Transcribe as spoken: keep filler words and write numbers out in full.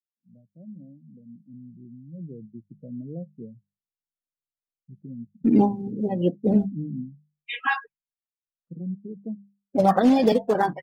datanya dan endingnya jadi kita nge-lag ya. Itu yang oh, ya gitu. Mm-hmm. Keren sih itu. Ya makanya jadi kurang